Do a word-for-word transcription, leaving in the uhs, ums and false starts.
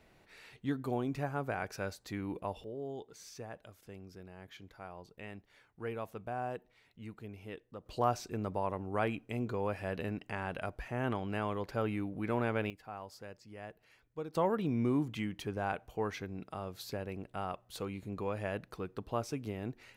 You're going to have access to a whole set of things in action tiles, and right off the bat you can hit the plus in the bottom right and go ahead and add a panel. Now it'll tell you we don't have any tile sets yet, but it's already moved you to that portion of setting up. So you can go ahead, click the plus again,